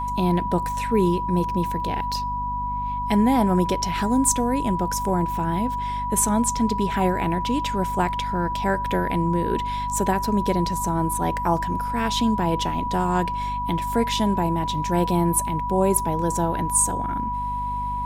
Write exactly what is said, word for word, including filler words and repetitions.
in book three, Make Me Forget. And then when we get to Helen's story in books four and five, the songs tend to be higher energy to reflect her character and mood. So that's when we get into songs like I'll Come Crashing by A Giant Dog, and Friction by Imagine Dragons, and Boys by Lizzo, and so on.